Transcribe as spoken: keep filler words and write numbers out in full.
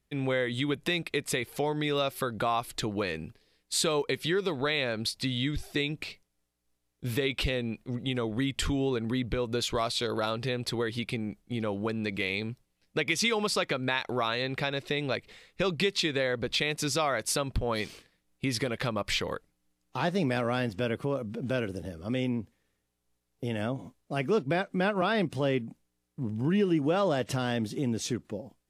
where you would think it's a formula for Goff to win. So if you're the Rams, do you think they can, you know, retool and rebuild this roster around him to where he can, you know, win the game? Like, is he almost like a Matt Ryan kind of thing? Like, he'll get you there, but chances are at some point he's going to come up short. I think Matt Ryan's better better than him. I mean, you know, like, look, Matt, Matt Ryan played really well at times in the Super Bowl.